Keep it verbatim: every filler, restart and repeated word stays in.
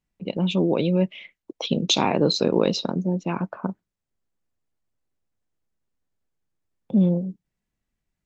一点，但是我因为挺宅的，所以我也喜欢在家看。嗯。